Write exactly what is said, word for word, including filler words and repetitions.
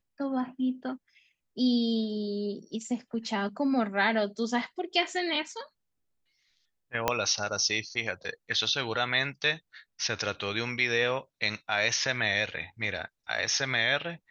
bajito y, y se escuchaba como raro. ¿Tú sabes por qué hacen eso? Eh, Hola Sara, sí, fíjate, eso seguramente se trató de un video en A S M R. Mira, A S M R